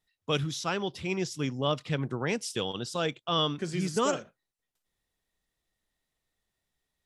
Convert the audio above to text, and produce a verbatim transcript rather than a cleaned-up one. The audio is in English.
but who simultaneously love Kevin Durant still. And it's like, um, because he's, he's not. Stud.